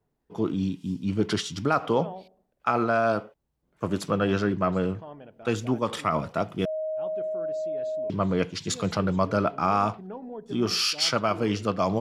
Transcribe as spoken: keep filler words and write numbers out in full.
i, i, i wyczyścić blatu, ale powiedzmy, no jeżeli mamy, to jest długotrwałe, tak? Więc mamy jakiś nieskończony model, a już trzeba wyjść do domu